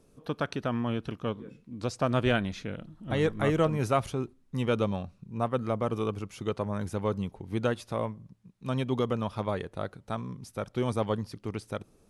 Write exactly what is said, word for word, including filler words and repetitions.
To takie tam moje tylko zastanawianie się. A Iron jest zawsze niewiadomą, nawet dla bardzo dobrze przygotowanych zawodników. Widać to, no niedługo będą Hawaje, tak? Tam startują zawodnicy, którzy start,